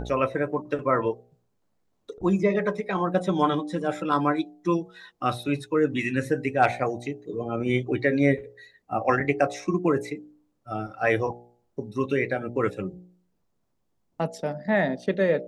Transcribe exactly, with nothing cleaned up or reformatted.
চলাফেরা করতে পারবো। ওই জায়গাটা থেকে আমার কাছে মনে হচ্ছে যে আসলে আমার একটু সুইচ করে বিজনেসের দিকে আসা উচিত, এবং আমি ওইটা নিয়ে অলরেডি কাজ শুরু করেছি। আই হোপ খুব দ্রুত এটা আমি করে ফেলবো। আচ্ছা, হ্যাঁ সেটাই আর কি।